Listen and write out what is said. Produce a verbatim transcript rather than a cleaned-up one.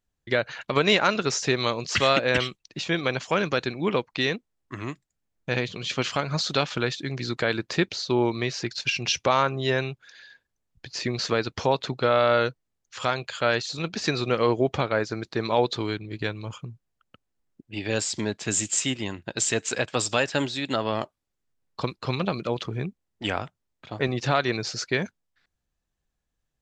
Egal. Aber nee, anderes Thema. Und zwar, ähm, ich will mit meiner Freundin bald in Urlaub gehen. Mhm. Äh, ich- und ich wollte fragen, hast du da vielleicht irgendwie so geile Tipps, so mäßig zwischen Spanien, beziehungsweise Portugal, Frankreich, so ein bisschen so eine Europareise mit dem Auto würden wir gern machen. Wie wär's mit Sizilien? Ist jetzt etwas weiter im Süden, aber Kommt, kommt man da mit Auto hin? ja, klar. In Italien ist es, gell?